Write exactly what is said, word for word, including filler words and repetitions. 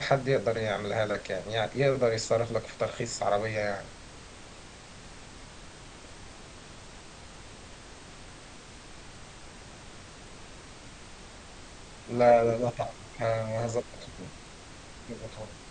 حد يقدر يعملها لك يعني, يعني يقدر يتصرف لك في ترخيص عربية يعني. لا لا لا طبعا. ه- هظبط.